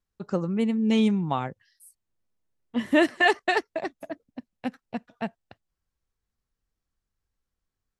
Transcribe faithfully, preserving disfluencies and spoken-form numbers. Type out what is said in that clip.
bakalım benim neyim var.